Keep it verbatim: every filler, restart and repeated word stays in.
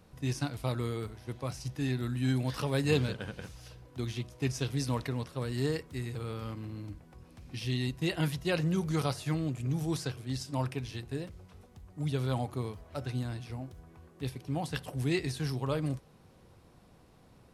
enfin, le, je ne vais pas citer le lieu où on travaillait, mais donc j'ai quitté le service dans lequel on travaillait et euh, j'ai été invité à l'inauguration du nouveau service dans lequel j'étais, où il y avait encore Adrien et Jean. Et effectivement, on s'est retrouvés et ce jour-là, ils m'ont